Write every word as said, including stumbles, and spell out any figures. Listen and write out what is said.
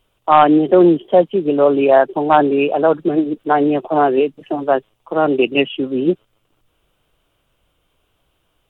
啊，你都你在这个罗里啊，从哪里啊？老们那年可能的，上个可能的那属于。